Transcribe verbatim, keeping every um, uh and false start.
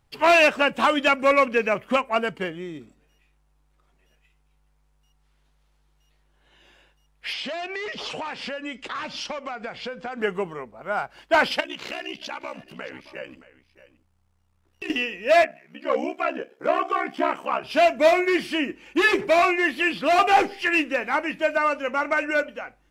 წყო ეხლა თავიდან ბოლომდე და თქვენ ყველაფერი შენი სხვა შენი კაცობა და შენთან მეგობრობა რა და შენი ხელი ჩამომთმევი შენი ე ბიჭო უპადე როგორ ჩახვალ შენ ბოლნისში იქ ბოლნისის ლომებს შრიდნენ ამის დედავადრე მარმაჟუებიდან